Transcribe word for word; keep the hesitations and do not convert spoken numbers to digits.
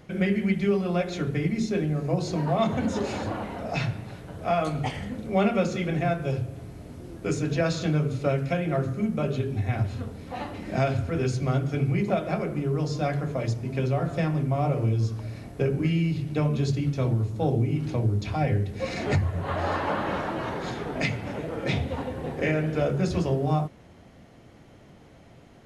Maybe we do a little extra babysitting or mow some lawns. um, one of us even had the, the suggestion of uh, cutting our food budget in half uh, for this month, and we thought that would be a real sacrifice because our family motto is that we don't just eat till we're full, we eat till we're tired. And uh, this was a lot